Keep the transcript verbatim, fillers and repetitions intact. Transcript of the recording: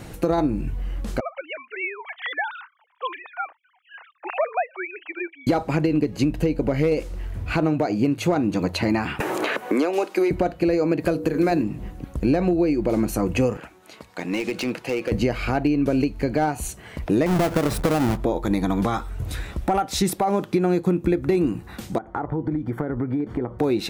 Tran Yap hadin ke jingthai ke bahe hanong ba yin chuan jong China nyongot ke wipat kilai medical treatment lemu wei ubala masaujur kane ke jingthai ke jia hadin balik ke gas lengba ke restoran po kane kanong ba palat sis pangot kinong ikun flip ding bat arphutli ki fire brigade ki lapoi